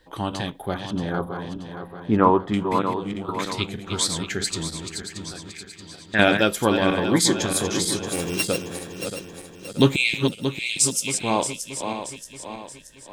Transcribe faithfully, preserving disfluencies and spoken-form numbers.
content questionnaire, you know, do people take a personal interest in it? Uh, that's where a lot of our research on social support is. But looking, looking, well,